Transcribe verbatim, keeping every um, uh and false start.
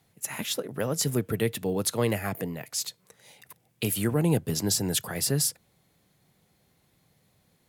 it's actually relatively predictable what's going to happen next. If you're running a business in this crisis,